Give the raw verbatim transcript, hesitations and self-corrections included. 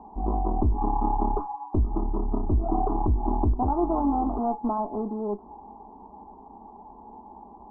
Then I'll be going in with my A D H